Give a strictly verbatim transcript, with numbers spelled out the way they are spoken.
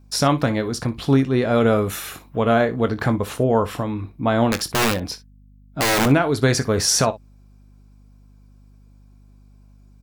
something. It was completely out of what I what had come before from my own experience. Um, and that was basically self